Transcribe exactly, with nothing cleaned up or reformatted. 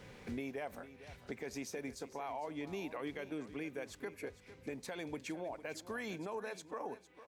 need ever, because he said he'd supply all you need. All you got to do is believe that scripture, then tell him what you want. That's greed. No, that's growth.